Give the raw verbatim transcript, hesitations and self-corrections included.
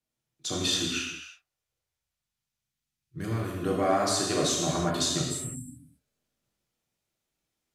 Co myslíš? Mila Lindová seděla s nohama těsně u